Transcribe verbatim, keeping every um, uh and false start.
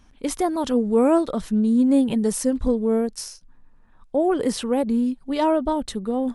Is there not a world of meaning in the simple words, "All is ready, we are about to go"?